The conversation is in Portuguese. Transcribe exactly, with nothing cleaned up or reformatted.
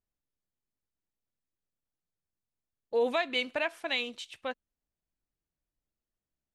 Ou vai bem pra frente, tipo